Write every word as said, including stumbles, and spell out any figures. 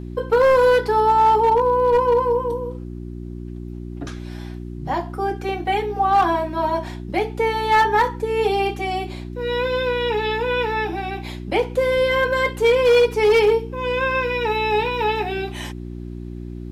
Bako timbe mwana bete ya matiti mm-hmm. Bete ya matiti mm-hmm.